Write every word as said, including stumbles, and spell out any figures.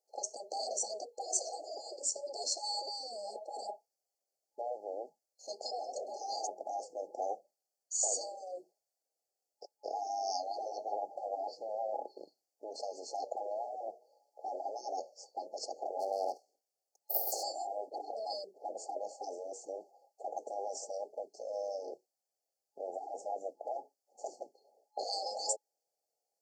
as temperas, aí depois você joga ela em cima e deixa ela apurar. Uhum. Fica muito bom. A próxima, então. Sim. Agora leva no próximo, não sei se sai com ela, com a mamada, você pode passar com ela. Sim, pode saber fazer assim, fica com você, porque não vai fazer com.